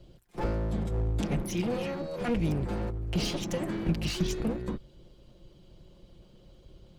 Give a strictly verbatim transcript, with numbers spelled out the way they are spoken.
Erzählung von Wien. Geschichte und Geschichten